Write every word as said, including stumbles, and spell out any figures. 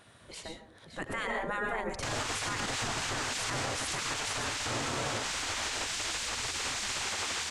But then, remembering the terrible sight of